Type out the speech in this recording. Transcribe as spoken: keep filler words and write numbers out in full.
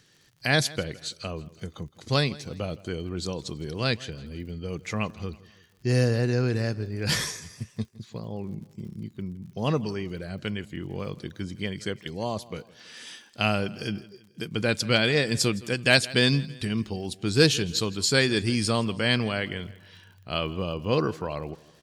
aspects of a complaint about the results of the election, even though Trump, yeah, I know it happened. You know? Well, you can want to believe it happened if you will, because you can't accept you lost, but uh, but that's about it. And so th- that's been Tim Pool's position. So to say that he's on the bandwagon of uh, voter fraud,